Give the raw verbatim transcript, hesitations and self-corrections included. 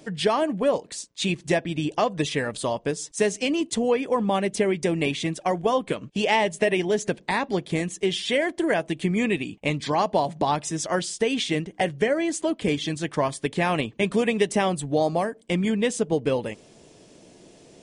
John Wilkes, chief deputy of the sheriff's office, says any toy or monetary donations are welcome. He adds that a list of applicants is shared throughout the community, and drop-off boxes are stationed at various locations across the county, including the town's Walmart and municipal building.